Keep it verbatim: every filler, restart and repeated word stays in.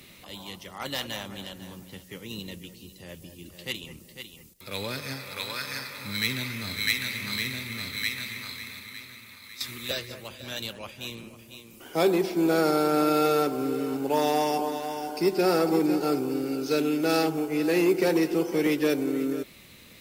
أن يجعلنا من المنتفعين بكتابه الكريم. روائع روائع من النار من النار. بسم الله الرحمن الرحيم. ألف لام را كتاب أنزلناه إليك لتخرج